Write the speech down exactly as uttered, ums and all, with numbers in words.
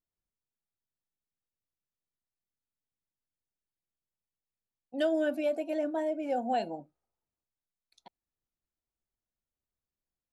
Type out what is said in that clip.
No, fíjate que él es más de videojuego.